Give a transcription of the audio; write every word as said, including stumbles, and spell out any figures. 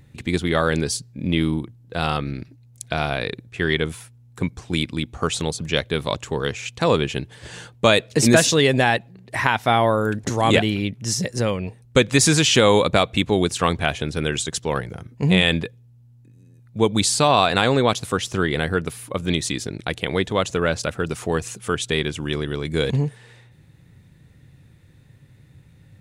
because we are in this new um, uh, period of completely personal, subjective, auteurish television. But especially in, this, in that half-hour dramedy yeah. zone. But this is a show about people with strong passions, and they're just exploring them. Mm-hmm. And what we saw, and I only watched the first three, and I heard the, of the new season. I can't wait to watch the rest. I've heard the fourth First Date is really, really good. Mm-hmm.